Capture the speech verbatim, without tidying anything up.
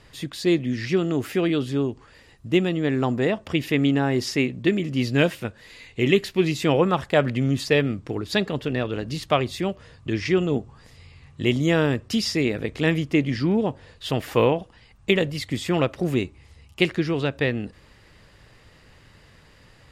Succès du Giono Furioso d'Emmanuel Lambert, prix Femina Essai deux mille dix-neuf, et l'exposition remarquable du Mucem pour le cinquantenaire de la disparition de Giono. Les liens tissés avec l'invité du jour sont forts et la discussion l'a prouvé. Quelques jours à peine